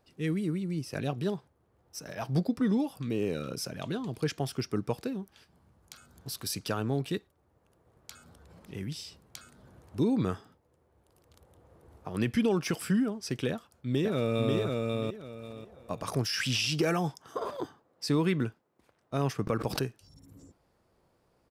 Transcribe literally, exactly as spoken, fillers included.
Et oui, oui, oui, ça a l'air bien. Ça a l'air beaucoup plus lourd, mais euh, ça a l'air bien. Après, je pense que je peux le porter. Hein. Je pense que c'est carrément ok. Et oui. Boum. Alors, on n'est plus dans le turfu, hein, c'est clair. Mais, euh, mais, euh, mais euh... Ah, par contre, je suis giga lent. C'est horrible. Ah non, je peux pas le porter.